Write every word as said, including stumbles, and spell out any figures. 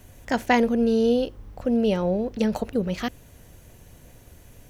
กับแฟนคนนี้คุณเหมียวยังคบอยู่ไหมคะ